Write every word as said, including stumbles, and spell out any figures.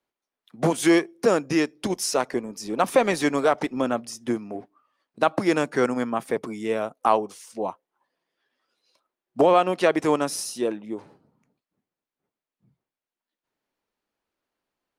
Bon Dieu, tendez tout ça que nous disons. On a fait mes yeux nous rapidement, on a dit deux mots. On a prié dans le cœur, nous-mêmes, on a fait prière à haute voix. Bon, à nous qui habitons dans le ciel, yo.